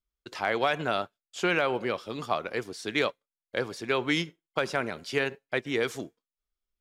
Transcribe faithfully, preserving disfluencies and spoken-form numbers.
台湾呢，虽然我们有很好的 F 十六、F 十六 V、幻象两千、I D F，